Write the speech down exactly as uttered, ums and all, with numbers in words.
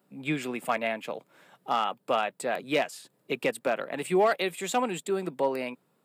usually financial. Uh, but uh, yes, it gets better. And if you are, if you're someone who's doing the bullying,